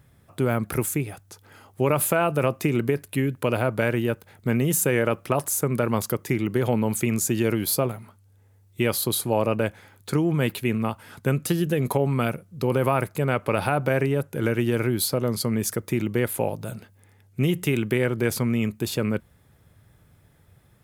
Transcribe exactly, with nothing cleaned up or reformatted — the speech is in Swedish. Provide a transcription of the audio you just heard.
Du är en profet. Våra fäder har tillbett Gud på det här berget, men ni säger att platsen där man ska tillbe honom finns i Jerusalem. Jesus svarade, tro mig kvinna, den tiden kommer då det varken är på det här berget eller i Jerusalem som ni ska tillbe Fadern. Ni tillber det som ni inte känner.